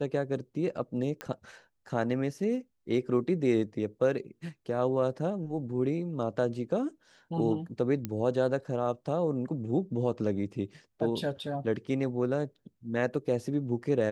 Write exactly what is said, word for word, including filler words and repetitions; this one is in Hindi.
तो क्या करती है, अपने खा, खाने में से एक रोटी दे देती है। पर क्या हुआ था, वो बूढ़ी माता जी का हम्म वो हम्म, तबीयत बहुत ज्यादा खराब था और उनको भूख बहुत लगी थी। तो अच्छा अच्छा। लड़की ने बोला, मैं तो कैसे भी भूखे रह